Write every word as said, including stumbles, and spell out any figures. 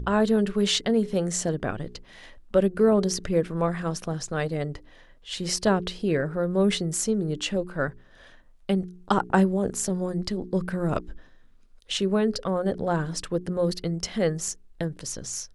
I don't wish anything said about it, but a girl disappeared from our house last night, and she stopped here, her emotions seeming to choke her, and I, I want someone to look her up. She went on at last with the most intense emphasis.